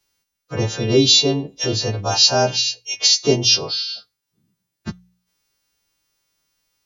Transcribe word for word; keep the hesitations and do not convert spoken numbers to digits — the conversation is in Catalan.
Prefereixen els herbassars extensos.